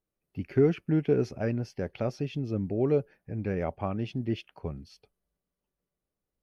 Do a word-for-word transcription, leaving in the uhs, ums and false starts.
Die Kirschblüte ist eines der klassischen Symbole in der japanischen Dichtkunst.